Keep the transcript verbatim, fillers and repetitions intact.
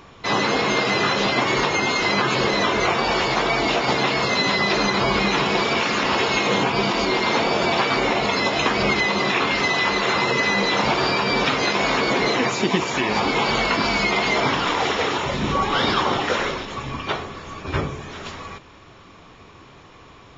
黐線！